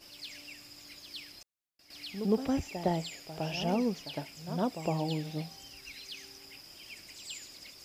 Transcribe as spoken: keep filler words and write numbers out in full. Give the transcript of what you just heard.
Ну поставь, пожалуйста, на паузу.